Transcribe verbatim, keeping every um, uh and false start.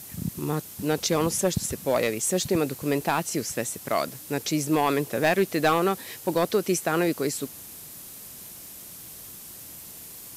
Ma, znači ono sve što se pojavi, sve što ima dokumentaciju, sve se proda. Znači iz momenta, verujte da ono, pogotovo ti stanovi koji su